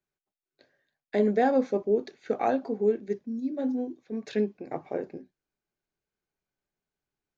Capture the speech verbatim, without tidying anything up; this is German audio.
Ein Werbeverbot für Alkohol wird niemanden vom Trinken abhalten.